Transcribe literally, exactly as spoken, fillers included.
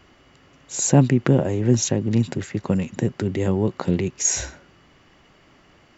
some people are even struggling to feel connected to their work colleagues